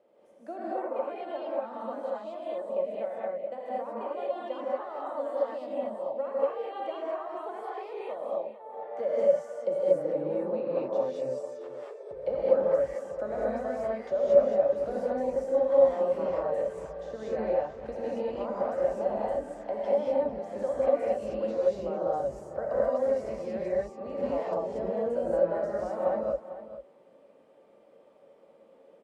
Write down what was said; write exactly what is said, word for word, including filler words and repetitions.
Go to rocket money dot com slash handle to get started. That's rocket money dot com slash handle. rocket money dot com slash handle. This is the new age. It works for members like JoJo, who's going to make us feel healthy habits, Sharia, who's making progress ahead, and Kim, who still gets to eat what she loves. For over six years, we've helped millions of members find what